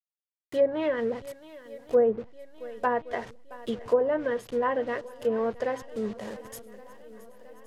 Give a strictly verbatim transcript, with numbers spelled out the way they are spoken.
Tiene alas, cuello, patas y cola más largas que otras pintadas.